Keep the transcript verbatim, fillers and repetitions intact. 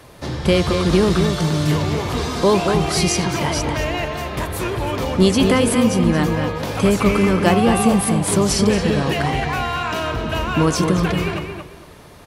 帝国両軍ともに多くの死者を出した。二次大戦時には帝国のガリア戦線総司令部が置かれ、文字通り